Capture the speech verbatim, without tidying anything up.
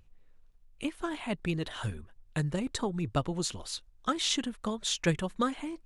If I had been at home and they told me Bubba was lost, I should have gone straight off my head.